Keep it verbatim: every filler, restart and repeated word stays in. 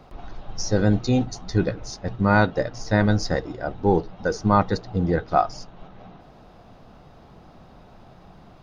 Seventeen students admired that Sam and Sadie are both the smartest in their class.